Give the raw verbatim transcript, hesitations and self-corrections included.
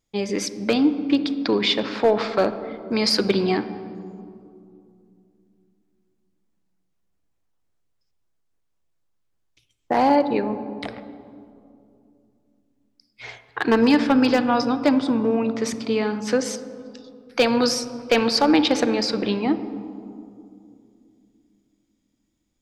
Meses bem piquitucha, fofa, minha sobrinha. Sério? Na minha família nós não temos muitas crianças. Temos, temos somente essa minha sobrinha.